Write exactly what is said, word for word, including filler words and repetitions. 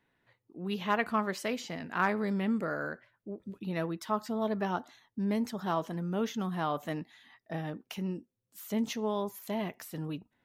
we had a conversation. I remember, you know, we talked a lot about mental health and emotional health and uh, consensual sex. And we